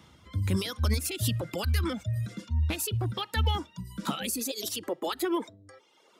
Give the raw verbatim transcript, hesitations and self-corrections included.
¡Qué miedo con ese hipopótamo! ¡Es hipopótamo! ¡Oh, ese es el hipopótamo!